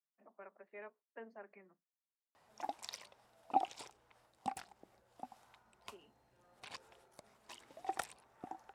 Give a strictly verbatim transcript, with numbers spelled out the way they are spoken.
pero, pero prefiero pensar que no. Sí.